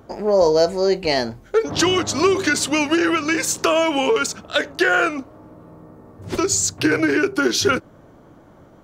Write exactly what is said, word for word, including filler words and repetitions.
Roll a level again. And George Lucas will re-release Star Wars again! The skinny edition!